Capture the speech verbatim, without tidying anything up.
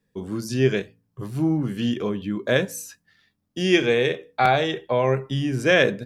Vous irez. Vous, V O U S. Irez, I R E Z.